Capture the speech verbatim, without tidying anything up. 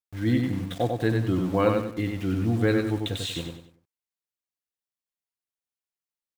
puis une trentaine de moines et de nouvelles vocations.